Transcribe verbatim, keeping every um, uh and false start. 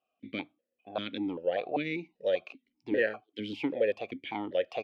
but not in the right way. Like, there, yeah. there's a certain way to take a power, like take